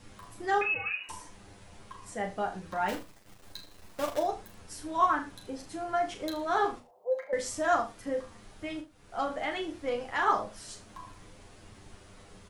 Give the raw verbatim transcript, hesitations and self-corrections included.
No, said Button-Bright. The old swan is too much in love with herself to think of anything else.